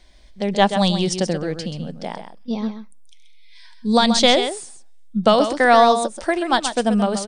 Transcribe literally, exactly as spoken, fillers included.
They're definitely used to the routine with dad. Yeah. Lunches, both girls pretty much for the most